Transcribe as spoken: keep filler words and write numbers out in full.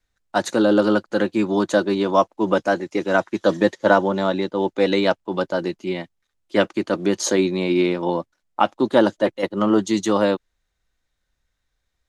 आजकल अलग अलग तरह की वॉच आ गई है, वो आपको बता देती है अगर आपकी तबीयत खराब होने वाली है तो वो पहले ही आपको बता देती है कि आपकी तबीयत सही नहीं है, ये वो। आपको क्या लगता है टेक्नोलॉजी जो है?